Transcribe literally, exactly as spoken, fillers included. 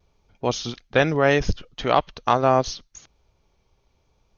was then raised to Abd Allah's